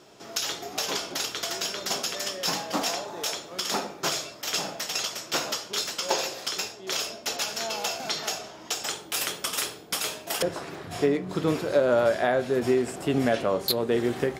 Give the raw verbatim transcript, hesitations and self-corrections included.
They couldn't uh, add this thin metal, so they will take